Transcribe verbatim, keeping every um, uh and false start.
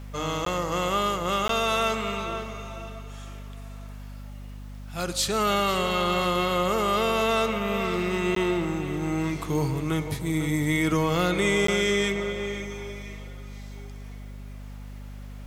هرچند کهنه پیراهنی